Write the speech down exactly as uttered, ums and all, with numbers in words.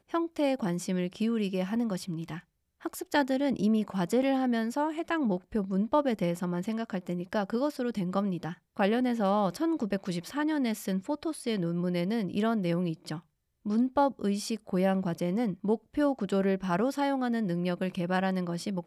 형태에 관심을 기울이게 하는 것입니다. 학습자들은 이미 과제를 하면서 해당 목표 문법에 대해서만 생각할 테니까 그것으로 된 겁니다. 관련해서 천구백구십사 년에 쓴 포토스의 논문에는 이런 내용이 있죠. 문법 의식 고양 과제는 목표 구조를 바로 사용하는 능력을 개발하는 것이